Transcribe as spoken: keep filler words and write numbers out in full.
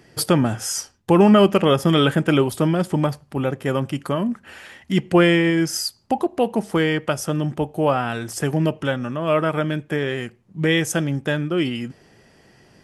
Gustó más. Por una u otra razón a la gente le gustó más, fue más popular que Donkey Kong. Y pues poco a poco fue pasando un poco al segundo plano, ¿no? Ahora realmente ves a Nintendo y